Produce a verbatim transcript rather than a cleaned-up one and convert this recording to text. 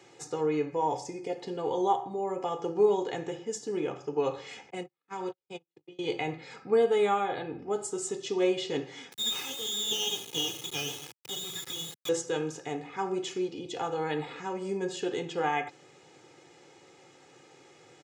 the story evolves. You get to know a lot more about the world and the history of the world and how it came to be and where they are and what's the situation. Systems and how we treat each other and how humans should interact.